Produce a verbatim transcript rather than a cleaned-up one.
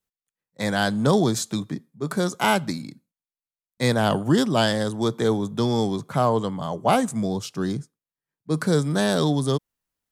And I know it's stupid because I did. And I realized what they was doing was causing my wife more stress because now it was a